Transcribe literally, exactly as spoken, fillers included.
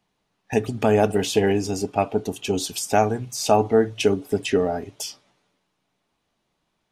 Heckled by adversaries as a puppet of Joseph Stalin, Sahlberg joked that You're right.